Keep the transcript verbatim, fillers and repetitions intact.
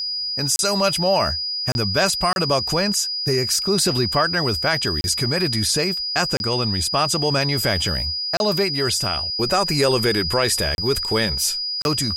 and so much more. And the best part about Quince, they exclusively partner with factories committed to safe, ethical, and responsible manufacturing. Elevate your style without the elevated price tag with Quince. Go to